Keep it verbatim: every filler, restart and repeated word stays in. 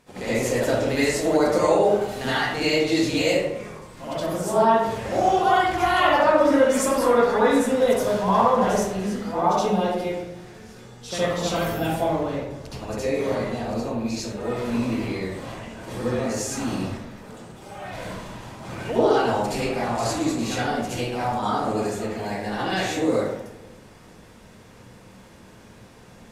Okay, sets up the missed fourth throw. Not dead just yet. Watch out for the slide. Oh my god! I thought it was going to be some sort of crazy blitz, but Mono, nice and easy, crouching light kick. Check the shot from that far away. I'm going to tell you right now, there's going to be some work needed here. We're going to see Mono take out, excuse me, Shine take out Mono, what it's looking like now. I'm not sure.